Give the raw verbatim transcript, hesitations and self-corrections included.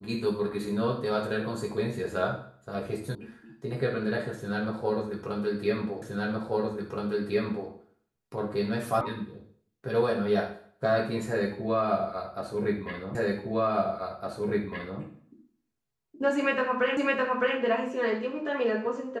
poquito, porque si no te va a traer consecuencias, ¿ah? O sea, gestión... tienes que aprender a gestionar mejor de pronto el tiempo, gestionar mejor de pronto el tiempo, porque no es fácil. Pero bueno, ya, cada quien se adecúa a, a su ritmo, ¿no? Se adecúa a, a su ritmo, ¿no? No, sí me tocó aprender, sí me tocó aprender a gestionar el tiempo y también a concentrar.